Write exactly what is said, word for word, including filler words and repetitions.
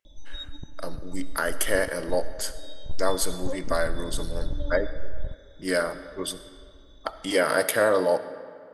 Um, we I Care a Lot. That was a movie by Rosamund Pike. Yeah, Rosa. Yeah, I Care a Lot.